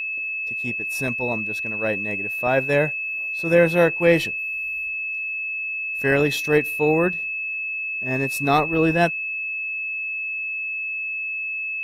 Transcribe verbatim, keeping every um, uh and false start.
To keep it simple, I'm just going to write negative five there. So there's our equation. Fairly straightforward, and it's not really that